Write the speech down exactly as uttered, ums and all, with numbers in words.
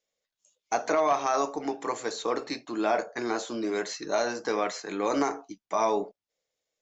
Ha trabajado como profesor titular en las universidades de Barcelona y Pau.